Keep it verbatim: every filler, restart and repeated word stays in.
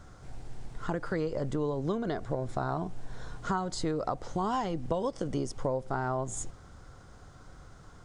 how to create a dual illuminant profile, how to apply both of these profiles